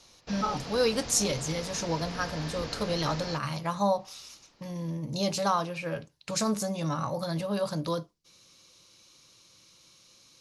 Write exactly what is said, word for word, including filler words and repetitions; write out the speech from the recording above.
嗯，我有一个姐姐，就是我跟她可能就特别聊得来，然后，嗯，你也知道，就是独生子女嘛，我可能就会有很多